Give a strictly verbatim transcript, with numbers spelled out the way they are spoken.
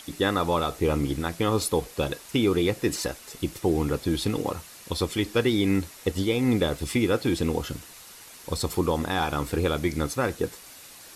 Det kan gärna vara att pyramiderna kunde ha stått där teoretiskt sett i tvåhundratusen år. Och så flyttade in ett gäng där för fyra tusen år sedan. Och så får de äran för hela byggnadsverket.